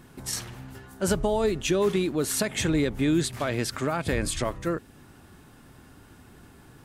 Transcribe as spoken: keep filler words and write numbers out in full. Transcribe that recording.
As a boy, Jody was sexually abused by his karate instructor